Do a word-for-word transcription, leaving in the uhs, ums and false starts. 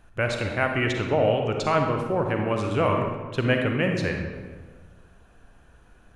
Best and happiest of all, the time before him was his own, to make amends in.